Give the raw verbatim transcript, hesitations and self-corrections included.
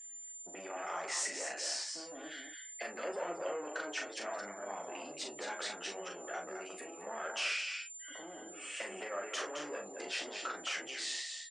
be on I C S. Mm-hmm. And those are all the countries that are involved. Egypt actually joined, I believe, in March. Mm-hmm. And there are twenty additional countries